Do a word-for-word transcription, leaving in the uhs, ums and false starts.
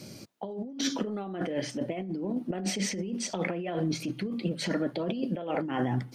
Alguns cronòmetres de pèndol van ser cedits al Reial Institut i Observatori de l'Armada.